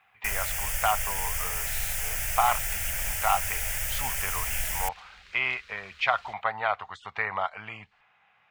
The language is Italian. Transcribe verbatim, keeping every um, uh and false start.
Avete ascoltato eh, parti di puntate sul terrorismo e eh, ci ha accompagnato questo tema lì